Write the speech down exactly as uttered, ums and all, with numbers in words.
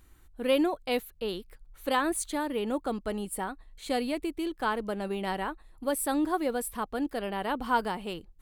Reno F एक फ्रान्सच्या Reno कंपनीचा शर्यतीतील कार बनविणारा व संघ व्यवस्थापन करणारा भाग आहे.